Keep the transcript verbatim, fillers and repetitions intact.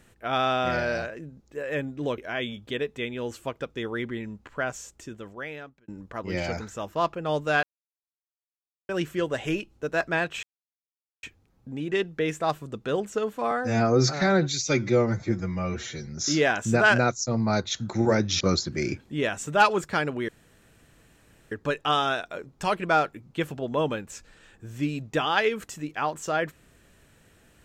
Uh, yeah. And look, I get it. Daniels fucked up the Arabian press to the ramp and probably yeah. shut himself up and all that. I really feel the hate that that match needed based off of the build so far. Yeah, it was kind of uh, just like going through the motions. Yeah, so not, that, not so much grudge supposed to be. Yeah, so that was kind of weird. But uh, talking about gifable moments, the dive to the outside